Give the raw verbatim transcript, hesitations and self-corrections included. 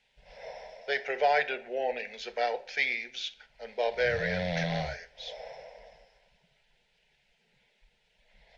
They provided warnings about thieves and barbarian tribes.